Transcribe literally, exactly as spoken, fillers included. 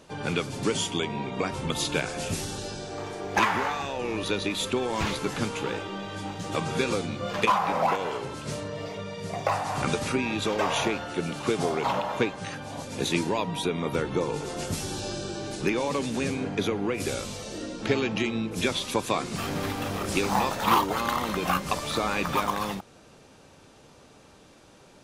and a bristling black mustache. He growls as he storms the country, a villain big and bold. And the trees all shake and quiver and quake as he robs them of their gold. The autumn wind is a raider, pillaging just for fun. He'll knock you round and upside down.